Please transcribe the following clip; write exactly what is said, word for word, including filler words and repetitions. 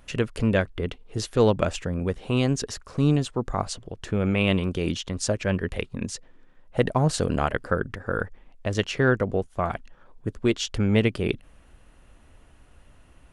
should have conducted his filibustering with hands as clean as were possible to a man engaged in such undertakings had also not occurred to her as a charitable thought with which to mitigate